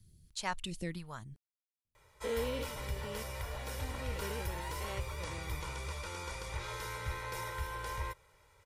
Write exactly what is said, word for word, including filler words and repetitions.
Chapter thirty-one.